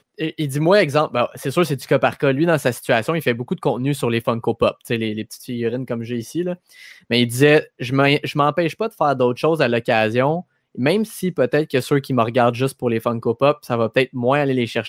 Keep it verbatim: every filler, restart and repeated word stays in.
Et, et dis-moi, exemple, ben, c'est sûr, c'est du cas par cas. Lui, dans sa situation, il fait beaucoup de contenu sur les Funko Pop, les, les petites figurines comme j'ai ici. Là. Mais il disait, je ne m'empêche pas de faire d'autres choses à l'occasion, même si peut-être que ceux qui me regardent juste pour les Funko Pop, ça va peut-être moins aller les chercher